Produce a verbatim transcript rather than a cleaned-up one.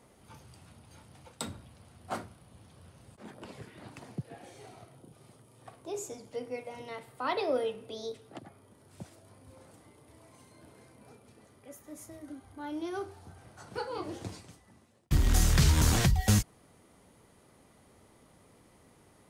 This is bigger than I thought it would be. Guess this is my new home.